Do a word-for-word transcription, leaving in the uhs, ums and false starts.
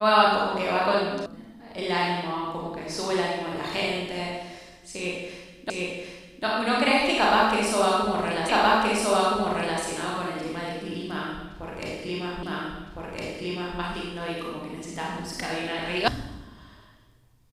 como que va con el ánimo, como que sube el ánimo de la gente, sí, sí. ¿No, ¿No crees que capaz que eso va como relacionado, capaz que eso va como relacionado con el tema del clima? Porque el clima es más, porque el clima es más lindo y como que necesitas música bien arriba.